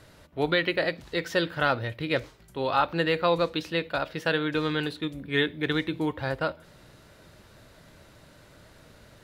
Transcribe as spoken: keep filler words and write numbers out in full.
वो बैटरी का एक, एक सेल ख़राब है, ठीक है। तो आपने देखा होगा पिछले काफ़ी सारे वीडियो में मैंने उसकी ग्रेविटी को उठाया था।